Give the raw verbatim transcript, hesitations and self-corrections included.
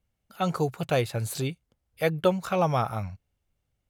आंखौ फोथाय सानस्त्रि एकदम खालामा आं